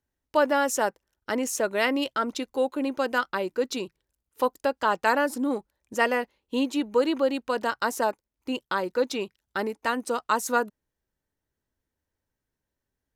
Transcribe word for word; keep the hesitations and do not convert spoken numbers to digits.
पदां आसात आनी सगळ्यांनी आमचीं कोंकणी पदां आयकचीं फकत कांतारांच न्हू जाल्यार हीं जीं बरीं बरीं पदां आसात तीं आयकचीं आनी तांचो आस्वाद